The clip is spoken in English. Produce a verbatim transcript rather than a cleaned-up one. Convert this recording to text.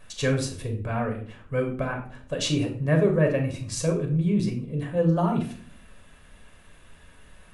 Josephine Barry wrote back that she had never read anything so amusing in her life.